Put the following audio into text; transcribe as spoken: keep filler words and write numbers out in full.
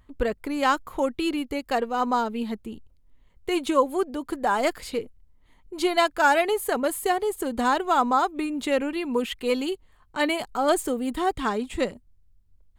પ્રક્રિયા ખોટી રીતે કરવામાં આવી હતી, તે જોવું દુઃખદાયક છે, જેના કારણે સમસ્યાને સુધારવામાં બિનજરૂરી મુશ્કેલી અને અસુવિધા થાય છે.